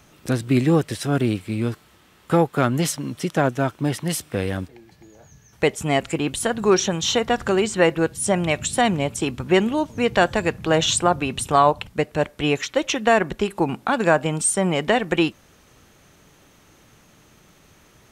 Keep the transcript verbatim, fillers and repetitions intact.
Tas bija ļoti svarīgi, jo kaut kā nes, citādāk mēs nespējām. Pēc neatkarības atgūšanas šeit atkal izveidota zemnieku saimniecība. Vienlopu vietā tagad plešas labības lauki, bet par priekšteču darba tikumu atgādina senie darbrīki.